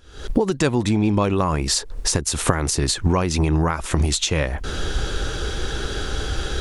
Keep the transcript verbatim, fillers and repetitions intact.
"What the devil do you mean by lies?" said Sir Francis, rising in wrath from his chair.